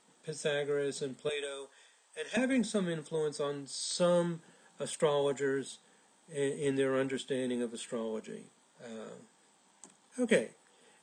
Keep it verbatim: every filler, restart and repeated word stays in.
Pythagoras and Plato, and having some influence on some astrologers in, in their understanding of astrology. Uh, okay.